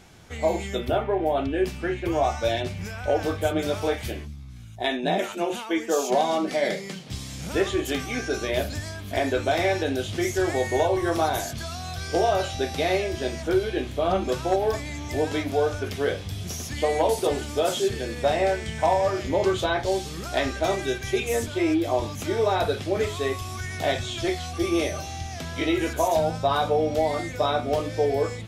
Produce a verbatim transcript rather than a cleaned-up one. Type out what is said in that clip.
hosts the number one new Christian rock band, Overcoming Affliction, and national speaker Ron Harris. This is a youth event, and the band and the speaker will blow your mind. Plus, the games and food and fun before will be worth the trip. So load those buses and vans, cars, motorcycles, and come to T N T on July the twenty-sixth at six p m You need to call five oh one, five one four,